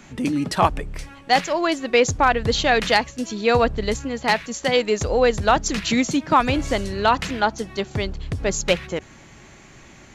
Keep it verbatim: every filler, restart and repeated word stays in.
Daily Topic. That's always the best part of the show, Jackson, to hear what the listeners have to say. There's always lots of juicy comments and lots and lots of different perspectives.